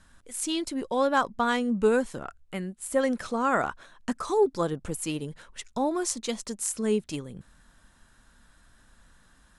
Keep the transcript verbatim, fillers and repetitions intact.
It seemed to be all about buying Bertha and selling Clara, a cold-blooded proceeding which almost suggested slave dealing.